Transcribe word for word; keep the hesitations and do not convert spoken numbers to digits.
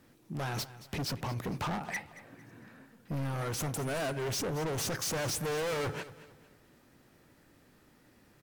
last piece of pumpkin pie, you know, or something like that. There's a little success there.